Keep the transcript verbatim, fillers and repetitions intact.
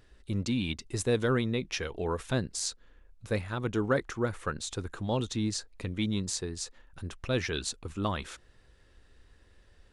Indeed, is their very nature or offence. They have a direct reference to the commodities, conveniences, and pleasures of life.